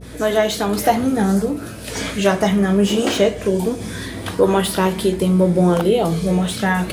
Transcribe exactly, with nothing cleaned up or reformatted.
Nós já estamos terminando, já terminamos de encher tudo. Vou mostrar aqui, tem bombom ali, ó. Vou mostrar